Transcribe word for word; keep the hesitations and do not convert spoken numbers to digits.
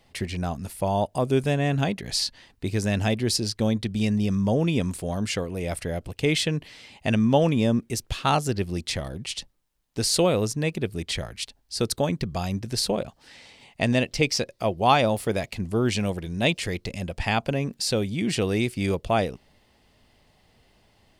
nitrogen out in the fall other than anhydrous, because anhydrous is going to be in the ammonium form shortly after application, and ammonium is positively charged. The soil is negatively charged, so it's going to bind to the soil. And then it takes a, a while for that conversion over to nitrate to end up happening, so usually if you apply it